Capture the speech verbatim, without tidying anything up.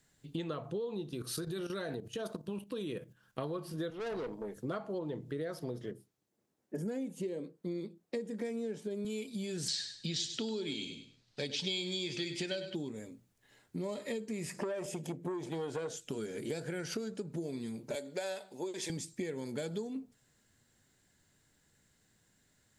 и наполнить их содержанием. Часто пустые, а вот содержанием мы их наполним, переосмыслив. Знаете, это, конечно, не из истории, точнее, не из литературы, но это из классики позднего застоя. Я хорошо это помню, когда в восемьдесят первом году